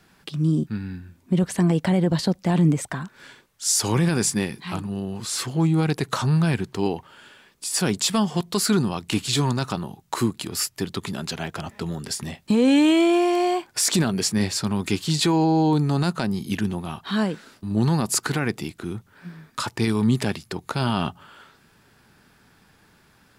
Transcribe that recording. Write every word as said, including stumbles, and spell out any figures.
時に、うん、弥勒さんが行かれる場所ってあるんですか？それがですね、はい、あのそう言われて考えると実は一番ホッとするのは劇場の中の空気を吸ってる時なんじゃないかなって思うんですね。へー、好きなんですね。その劇場の中にいるのが、はい、ものが作られていく過程を見たりとか、